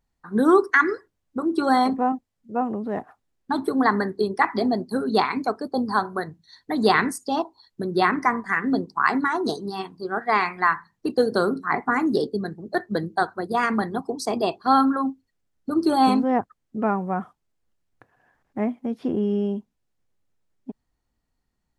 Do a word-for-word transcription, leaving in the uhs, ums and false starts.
Nước ấm, đúng chưa Dạ em? vâng, vâng đúng rồi ạ. Nói chung là mình tìm cách để mình thư giãn cho cái tinh thần mình, nó giảm stress, mình giảm căng thẳng, mình thoải mái nhẹ nhàng, thì rõ ràng là cái tư tưởng thoải mái như vậy thì mình cũng ít bệnh tật và da mình nó cũng sẽ đẹp hơn luôn, đúng chưa Đúng em? rồi ạ. Vâng vâng. Đấy, thế chị